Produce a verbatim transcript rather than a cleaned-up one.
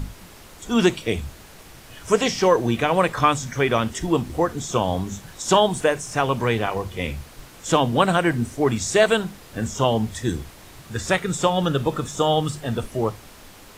to the King. For this short week, I want to concentrate on two important psalms, psalms that celebrate our King. Psalm one forty-seven and Psalm two. The second psalm in the book of Psalms and the fourth